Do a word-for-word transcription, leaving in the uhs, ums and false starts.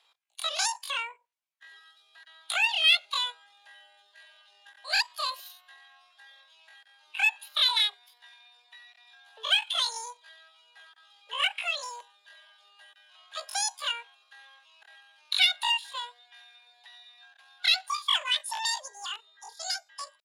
tomato, tomate, lettuce, Cobb salad, broccoli, broccoli, potato, Kartoffel. Thank you for watching my video. If you like